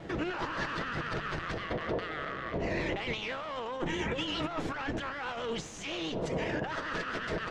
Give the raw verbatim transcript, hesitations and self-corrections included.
And you leave a front row seat.